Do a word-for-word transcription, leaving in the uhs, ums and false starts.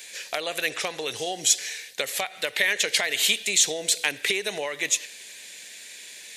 are living in crumbling homes. Their, fa- their parents are trying to heat these homes and pay the mortgage.